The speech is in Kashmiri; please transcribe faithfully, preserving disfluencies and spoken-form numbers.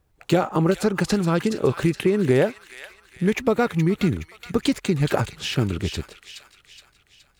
کیا امرتسر گژھن واجیٚنۍ ٲخری ٹرین گٔیا؟ مےٚ چھ پگاہ اکھ میٹنگ، بہٕ کتھ کٔنۍ ہیکہٕ اتھ منٛز شٲمل گژھتھ؟